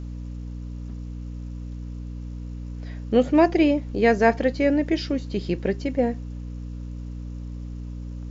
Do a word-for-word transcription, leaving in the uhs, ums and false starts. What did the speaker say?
Ну смотри, я завтра тебе напишу стихи про тебя.